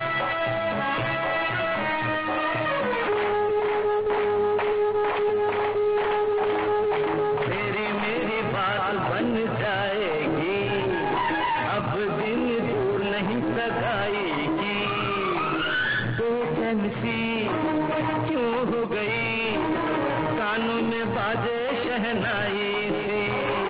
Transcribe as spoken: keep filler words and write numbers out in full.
क्यों हो गई, कानों में बाजे शहनाई थी।